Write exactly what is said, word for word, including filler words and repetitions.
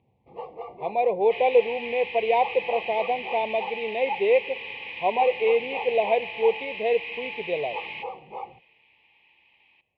हमर hotel room में पर्याप्त प्रसाधन सामग्री नहीं देख हमर एड़ीक लहर चोटी धरि फूकि देलक।